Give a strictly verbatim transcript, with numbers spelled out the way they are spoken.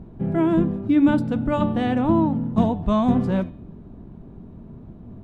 You must have brought that on, oh bones.